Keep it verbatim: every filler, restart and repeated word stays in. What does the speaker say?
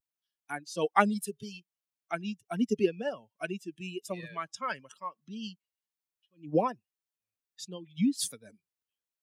And so I need to be, I need, I need to be a male. I need to be someone yeah. of my time. I can't be twenty-one. It's no use for them.